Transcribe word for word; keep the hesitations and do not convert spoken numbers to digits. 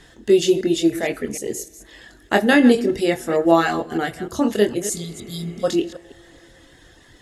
bougie bougie fragrances. I've known Nick and Pia for a while, and I can confidently say that they embody